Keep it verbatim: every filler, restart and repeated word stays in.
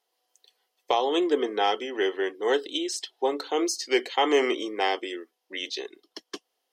Following the Minabe River northeast, one comes to the Kamim-Inabe region.